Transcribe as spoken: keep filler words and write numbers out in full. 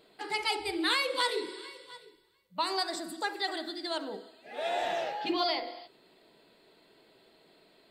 ঠেকাইতে নাই পারি বাংলাদেশে জুতা পিটা করে তো দিতে পারবো কি বলেন